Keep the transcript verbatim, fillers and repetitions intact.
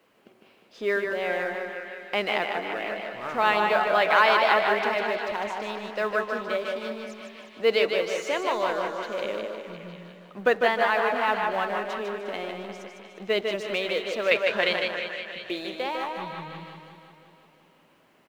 here, there, and everywhere. Wow. Trying to, like, I had every type of testing. There were conditions that it was similar to, but then I would have one or two things that just made it so it couldn't be that.